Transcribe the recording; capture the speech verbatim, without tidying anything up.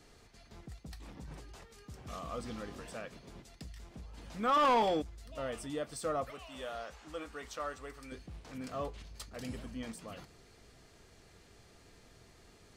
Uh, I was getting ready for attack. No! Alright, so you have to start off with the uh, limit break charge, wait from the... and then... oh, I didn't get the D M slide.